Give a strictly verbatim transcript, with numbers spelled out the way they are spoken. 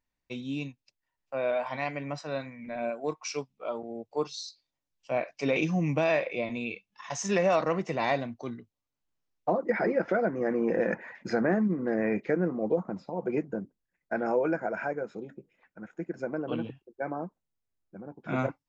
جايين، آه، هنعمل مثلا ورك شوب او كورس، فتلاقيهم بقى يعني حاسس ان هي قربت العالم كله. اه دي حقيقة فعلا يعني آه، زمان آه، كان الموضوع كان صعب جدا. انا هقول لك على حاجة يا صديقي. انا افتكر زمان لما قول انا كنت لي. في الجامعة، لما انا كنت في الجامعة اه.